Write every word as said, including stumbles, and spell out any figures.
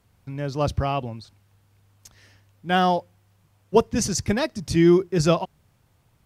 and there's less problems. Now, what this is connected to is a